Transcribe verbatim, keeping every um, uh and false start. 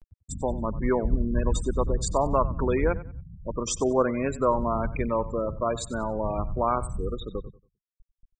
van het bij ons inmiddels zit dat echt standaard clear. Als er een storing is, dan uh, kan dat uh, vrij snel uh, plaatsen worden, zodat het